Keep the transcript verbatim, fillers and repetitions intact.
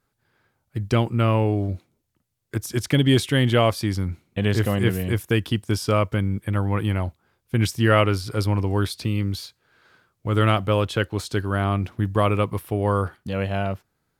I don't know. It's it's going to be a strange offseason. It is if, going if, to be. If they keep this up and, and are, you know, finish the year out as, as one of the worst teams, whether or not Belichick will stick around. We brought it up before. Yeah, we have.